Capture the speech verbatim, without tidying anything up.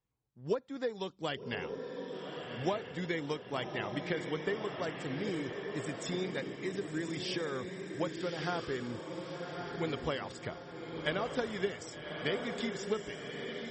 What do they look like now? What do they look like now? Because what they look like to me is a team that isn't really sure what's going to happen when the playoffs come. And I'll tell you this, they could keep slipping.